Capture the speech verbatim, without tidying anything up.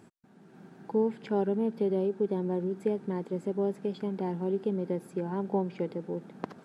گفت چهارم ابتدایی بودم و روزی از مدرسه بازگشتم در حالی که مداد سیاهم گم شده بود.